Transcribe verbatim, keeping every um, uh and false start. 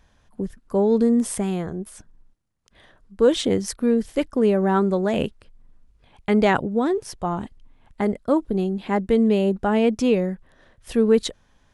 with golden sands. Bushes grew thickly around the lake, and at one spot an opening had been made by a deer through which